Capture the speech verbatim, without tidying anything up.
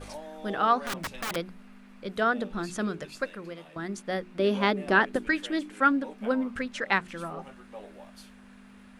When all had departed, it dawned upon some of the quicker-witted ones that they had got the preachment from the women preacher after all.